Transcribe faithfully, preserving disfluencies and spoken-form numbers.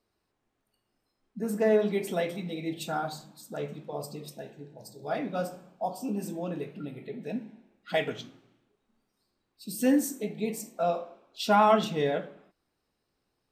This guy will get slightly negative charge, slightly positive, slightly positive. Why? Because oxygen is more electronegative than hydrogen. So since it gets a charge here,